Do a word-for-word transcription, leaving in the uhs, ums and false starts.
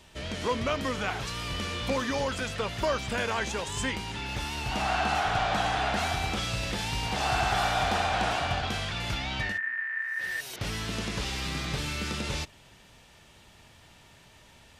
Remember that, for yours is the first head I shall see.